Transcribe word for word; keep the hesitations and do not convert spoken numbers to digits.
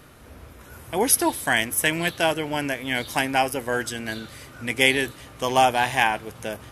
And we're still friends. Same with the other one that, you know, claimed I was a virgin and negated the love I had with the